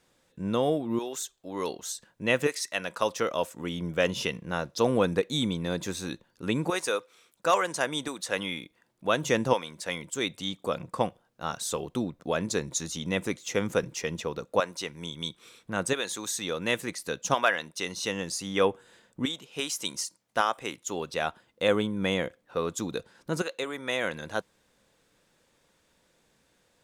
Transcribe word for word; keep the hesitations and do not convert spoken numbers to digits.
No Rules Rules Netflix and the Culture of Reinvention。 那中文的译名呢就是零规则、高人才密度乘以完全透明乘以最低管控啊，首度完整直击 Netflix 圈粉全球的关键秘密。那这本书是由 Netflix 的创办人兼现任 C E O Reed Hastings 搭配作家 Erin Meyer 合著的。那这个 Erin Meyer 呢，他